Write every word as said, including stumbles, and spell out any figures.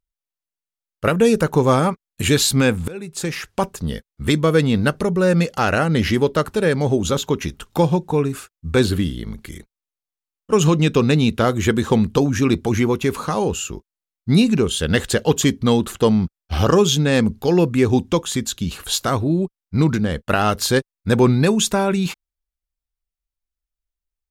Pravda je taková, že jsme velice špatně vybaveni na problémy a rány života, které mohou zaskočit kohokoliv bez výjimky. Rozhodně to není tak, že bychom toužili po životě v chaosu. Nikdo se nechce ocitnout v tom hrozném koloběhu toxických vztahů, nudné práce nebo neustálých